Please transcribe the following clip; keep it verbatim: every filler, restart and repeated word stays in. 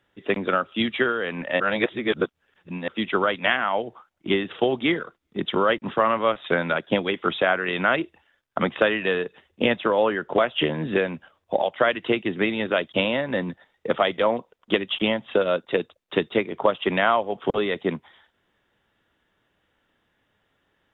things in our future. And, and I guess the, the future right now is full gear. It's right in front of us, and I can't wait for Saturday night. I'm excited to answer all your questions, and I'll try to take as many as I can. And if I don't get a chance uh, to to take a question now, hopefully I can